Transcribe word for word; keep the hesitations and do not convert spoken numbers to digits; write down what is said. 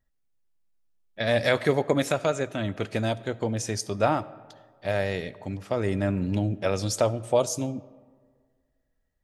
É, é o que eu vou começar a fazer também, porque na época que eu comecei a estudar, é, como eu falei, né, não- elas não estavam fortes, não,